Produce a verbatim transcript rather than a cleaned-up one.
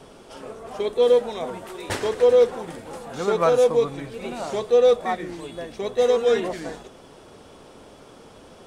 সতেরো পনেরো সতেরো কুড়ি সতেরো বত্রিশ সতেরো তিরিশ সতেরো পঁয়ত্রিশ